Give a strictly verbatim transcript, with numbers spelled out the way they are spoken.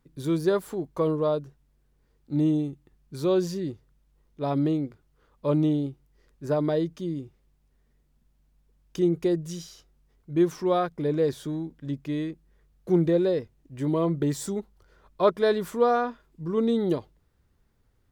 Joseph Conrad ni George Lamming ni Jamaïque Kinkaid befloa klɛlɛ su like kundɛlɛ juman besu ɔklɛ li flua bluni nyɔ.